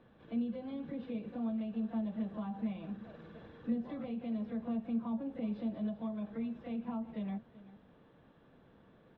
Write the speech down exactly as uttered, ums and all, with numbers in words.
and he didn't appreciate someone making fun of his last name. Mister Bacon is requesting compensation in the form of free steakhouse dinner.